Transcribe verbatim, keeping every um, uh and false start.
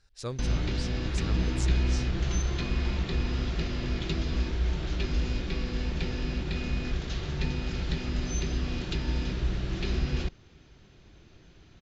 Sometimes that's how it says.